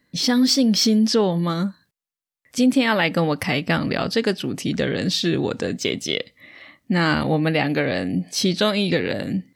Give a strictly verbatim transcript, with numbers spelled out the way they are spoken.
相信星座吗？今天要来跟我开杠聊这个主题的人是我的姐姐。那我们两个人，其中一个人